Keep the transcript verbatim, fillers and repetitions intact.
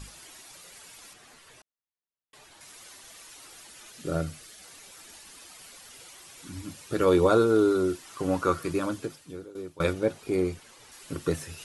Claro. Ujú. Pero igual, como que objetivamente, yo creo que puedes ver que el P S